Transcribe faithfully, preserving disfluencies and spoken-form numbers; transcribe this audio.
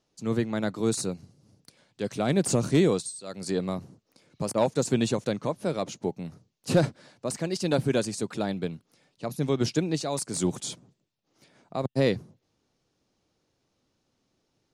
Nur wegen meiner Größe. Der kleine Zachäus, sagen sie immer. Pass auf, dass wir nicht auf deinen Kopf herabspucken. Tja, was kann ich denn dafür, dass ich so klein bin? Ich habe es mir wohl bestimmt nicht ausgesucht. Aber hey,